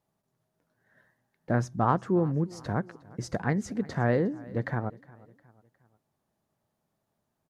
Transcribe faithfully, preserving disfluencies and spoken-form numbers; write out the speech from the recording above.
Das Batur Muztagh ist der einzige Teil der Karawane